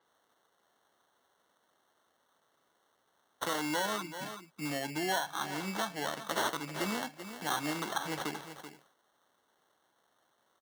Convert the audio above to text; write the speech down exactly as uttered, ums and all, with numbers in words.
شاء الله الموضوع هينجح وهيكسر الدنيا، يعني نعمل احلى شغل.